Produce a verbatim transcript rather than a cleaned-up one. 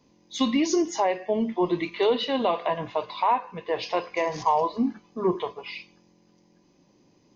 Zu diesem Zeitpunkt wurde die Kirche laut einem Vertrag mit der Stadt Gelnhausen lutherisch.